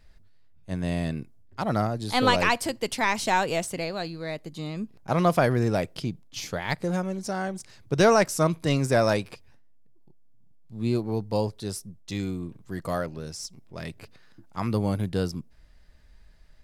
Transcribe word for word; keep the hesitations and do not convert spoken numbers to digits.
And then I don't know. I just and like, like I took the trash out yesterday while you were at the gym. I don't know if I really like keep track of how many times, but there are like some things that like we will both just do regardless. Like I'm the one who does